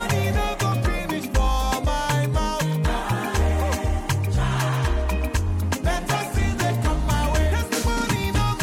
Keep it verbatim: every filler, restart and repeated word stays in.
Money no go finish for my mouth. Better see they come my way.